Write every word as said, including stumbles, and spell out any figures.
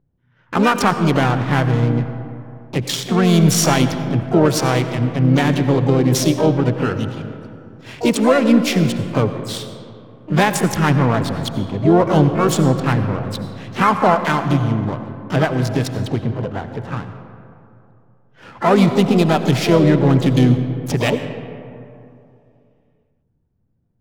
I'm not talking about having extreme sight and foresight and, and magical ability to see over the curve. It's where you choose to focus. That's the time horizon I speak of, your own personal time horizon. How far out do you look? Now that was distance, we can put it back to time. Are you thinking about the show you're going to do today?